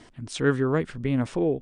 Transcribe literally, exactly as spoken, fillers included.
and serve you right for being a fool.